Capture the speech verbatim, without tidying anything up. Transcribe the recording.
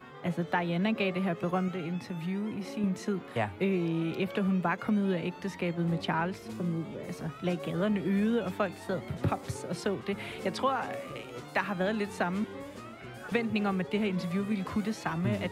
Altså, Diana gav det her berømte interview i sin tid, ja. øh, efter hun var kommet ud af ægteskabet med Charles, som altså, lagde gaderne øde, og folk sad på pubs og så det. Jeg tror, der har været lidt samme forventning om, at det her interview ville kunne det samme, at